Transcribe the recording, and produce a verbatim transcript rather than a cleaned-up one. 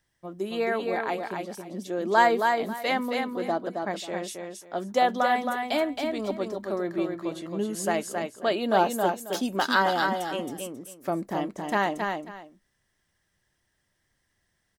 of the year where I can just enjoy life and family without the pressures of deadlines and keeping up with the Caribbean culture news cycle. But you know, I still keep my eye on things from time to time.